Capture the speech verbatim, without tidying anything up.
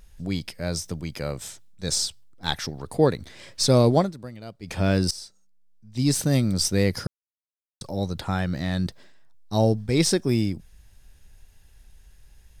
week as the week of this actual recording. So I wanted to bring it up because these things, they occur all the time, and I'll basically